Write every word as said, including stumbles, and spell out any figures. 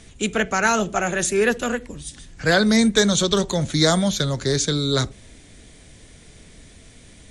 y preparados para recibir estos recursos? Realmente nosotros confiamos en lo que es el, la